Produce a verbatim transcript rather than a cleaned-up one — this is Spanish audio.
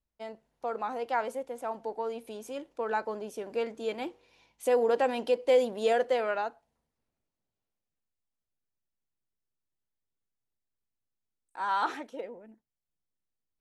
por más de que a veces te sea un poco difícil por la condición que él tiene, seguro también que te divierte, ¿verdad? Ah, qué bueno.